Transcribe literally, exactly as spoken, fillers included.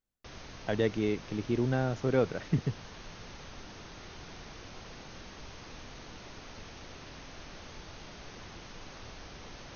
Habría que, que elegir una sobre otra.